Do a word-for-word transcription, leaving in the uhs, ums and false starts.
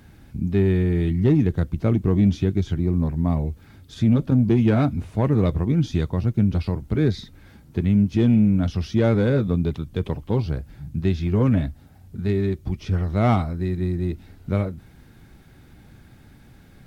de Lleida, capital i província, que seria el normal, sinó també hi ha fora de la província, cosa que ens ha sorprès. Tenim gent associada de, de Tortosa, de Girona, de Puigcerdà, de... de, de, de la...